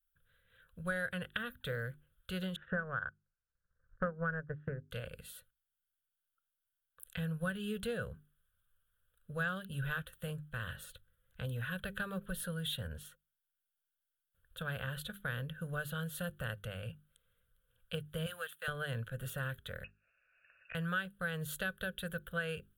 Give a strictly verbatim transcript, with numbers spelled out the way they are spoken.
where an actor didn't show up for one of the shoot days. And what do you do? Well, you have to think fast, and you have to come up with solutions. So I asked a friend who was on set that day if they would fill in for this actor. And my friend stepped up to the plate